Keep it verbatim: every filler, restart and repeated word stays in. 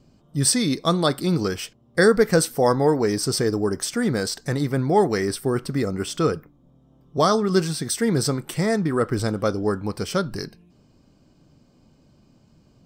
You see, unlike English, Arabic has far more ways to say the word extremist, and even more ways for it to be understood. While religious extremism can be represented by the word mutashaddid,